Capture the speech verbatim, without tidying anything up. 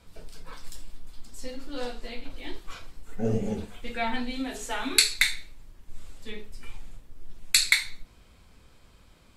Tilbyder dæk igen. Det gør han lige med det samme. Dygtig.